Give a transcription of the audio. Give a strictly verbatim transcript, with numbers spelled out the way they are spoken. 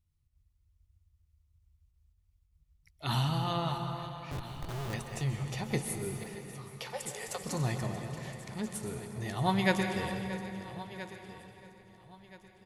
ああ、やってみよう。キャベツ、キャベツ入れたことないかも。キャベツね、甘みが出て、甘みが出て